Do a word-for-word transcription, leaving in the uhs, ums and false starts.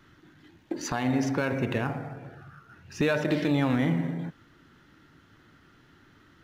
sine square theta ছিয়াশিটি নিয়মে